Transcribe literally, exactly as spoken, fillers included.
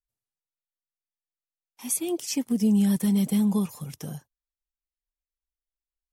Həsən kişi bu dünyada nədən qorxurdu?